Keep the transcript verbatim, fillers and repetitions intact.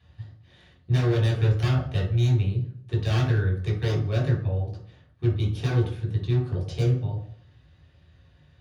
No one ever thought that Mimi, the daughter of the great Wetherbold, would be killed for the ducal table.